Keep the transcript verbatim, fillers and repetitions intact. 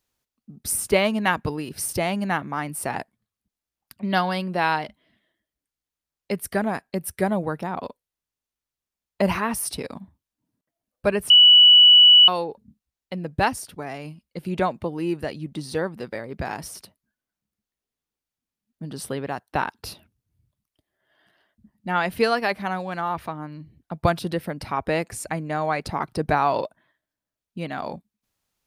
staying in that belief, staying in that mindset, knowing that it's gonna, it's gonna work out. It has to, but it's out in the best way if you don't believe that you deserve the very best. And just leave it at that. Now, I feel like I kind of went off on a bunch of different topics. I know I talked about, you know,